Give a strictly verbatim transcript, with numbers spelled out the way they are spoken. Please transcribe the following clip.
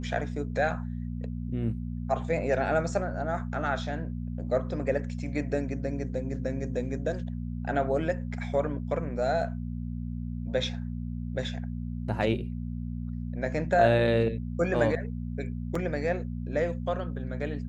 مش عارف ايه وبتاع. امم حرفيا يعني انا مثلا انا انا عشان جربت مجالات كتير جدا جدا جدا جدا جدا جدا. انا بقول لك حوار المقارنه ده بشع بشع. ده حقيقي. انك انت اه كل اه مجال كل مجال لا يقارن بالمجال